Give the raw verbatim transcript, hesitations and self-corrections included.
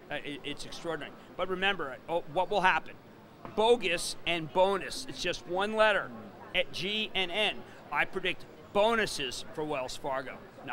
Uh, it, it's extraordinary. But remember, oh, what will happen? Bogus and bonus. It's just one letter at G and N. I predict bonuses for Wells Fargo.